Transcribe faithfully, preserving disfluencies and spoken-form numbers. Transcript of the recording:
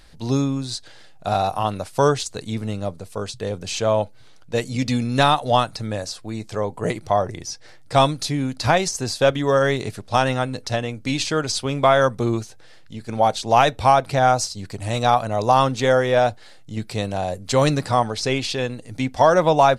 blues uh, on the first, the evening of the first day of the show, that you do not want to miss. We throw great parties. Come to Tice this February. If you're planning on attending, be sure to swing by our booth. You can watch live podcasts. You can hang out in our lounge area. You can uh, join the conversation and be part of a live